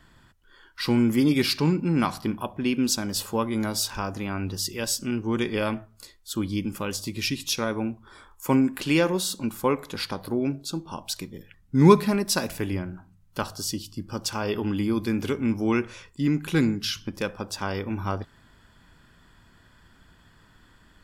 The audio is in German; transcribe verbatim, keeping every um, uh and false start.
Schon wenige Stunden nach dem Ableben seines Vorgängers Hadrian der Erste. Wurde er, so jedenfalls die Geschichtsschreibung, von Klerus und Volk der Stadt Rom zum Papst gewählt. Nur keine Zeit verlieren, dachte sich die Partei um Leo den Dritten wohl, die im Clinch mit der Partei um Hadrian